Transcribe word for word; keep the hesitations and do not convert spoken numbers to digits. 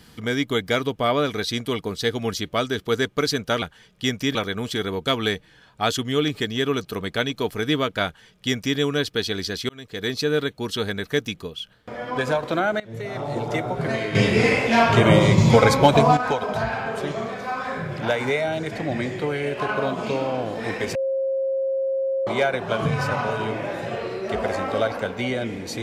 El médico Edgardo Pava del recinto del Consejo Municipal, después de presentarla, quien tiene la renuncia irrevocable, asumió el ingeniero electromecánico Freddy Vaca, quien tiene una especialización en gerencia de recursos energéticos. Desafortunadamente el tiempo que me, que me corresponde es muy corto, ¿sí? La idea en este momento es de pronto empezar a estudiar el plan de desarrollo que presentó la alcaldía, el municipio.